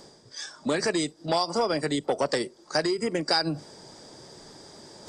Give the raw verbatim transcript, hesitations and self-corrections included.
เหมือนคดีมองถ้าว่าเป็นคดีปกติคดีที่เป็นการ